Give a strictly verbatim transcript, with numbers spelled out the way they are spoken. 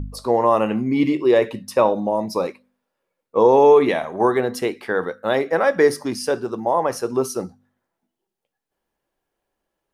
what's going on. And immediately I could tell mom's like, oh yeah, we're going to take care of it. And I, and I basically said to the mom, I said, listen,